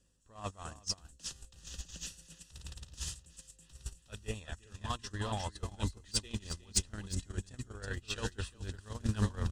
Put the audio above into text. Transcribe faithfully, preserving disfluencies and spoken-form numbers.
province. A day after Montreal's Olympic Stadium was turned into a temporary shelter for the growing number of